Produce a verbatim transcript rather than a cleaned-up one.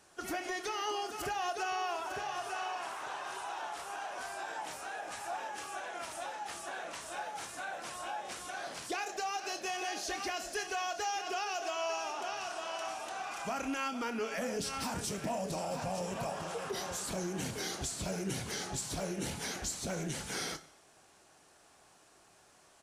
گرداد دل شکست دادا دادا ورنه من و عشق هرچه بادا بادا سین سین سین سین